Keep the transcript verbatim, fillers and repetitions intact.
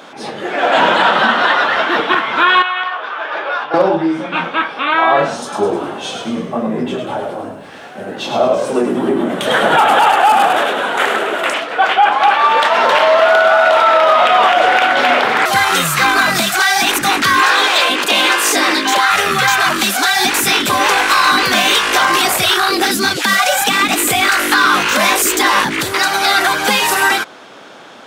No reason. Our school should be a major pipeline and a child slavery.